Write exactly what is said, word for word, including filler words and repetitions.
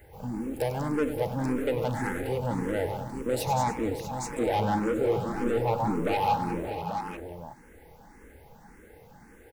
แต่ถ้ามันเป็นมันเป็นปัญหาที่ผมเลยไม่ชอบอีกอีกอันนั้นก็คือไม่ชอบทำแบบ